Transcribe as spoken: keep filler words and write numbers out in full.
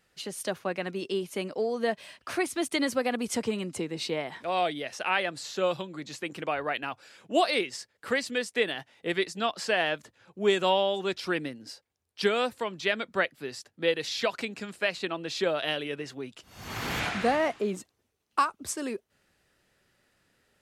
stuff we're going to be eating, all the Christmas dinners we're going to be tucking into this year. Oh yes, I am so hungry just thinking about it right now. What is Christmas dinner if it's not served with all the trimmings? Joe from Gem at Breakfast made a shocking confession on the show earlier this week. There is absolute